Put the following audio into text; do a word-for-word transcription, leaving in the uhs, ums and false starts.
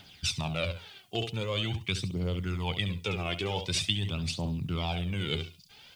lyssnande. Och när du har gjort det så behöver du då inte den här gratisfeeden som du är i nu.